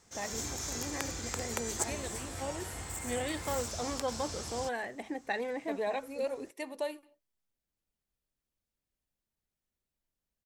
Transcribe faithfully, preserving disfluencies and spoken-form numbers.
التعليم اصلا احنا عندك نحن نلغيه خالص. نلغيه خالص او نظبطه، اصل هو احنا التعليم اللي احنا بيعرفوا يقروا ويكتبوا طيب.